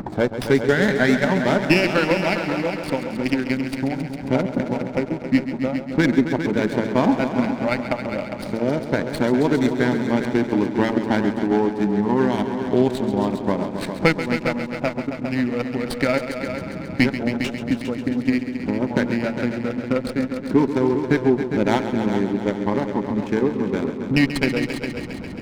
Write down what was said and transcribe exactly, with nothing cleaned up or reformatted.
Hey, Grant, how you going, bud? Yeah, very well, mate. Very well. Excited to be here again this morning. Perfect. Beautiful day. It's been a good couple of days so far. That's been a great couple of days. Perfect. So what have you found that most people have gravitated towards in your uh, awesome line of products? People have come and have a look at the new Earthworks Go. Big launch this weekend here. Perfect. The eighteenth of September. Cool. So people that aren't familiar with that product, what can you share with them about it? New T V.